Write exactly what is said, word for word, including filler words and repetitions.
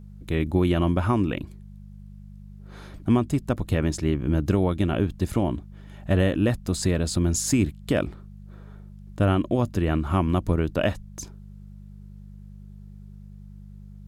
gå igenom behandling. När man tittar på Kevins liv med drogerna utifrån är det lätt att se det som en cirkel där han återigen hamnar på ruta ett.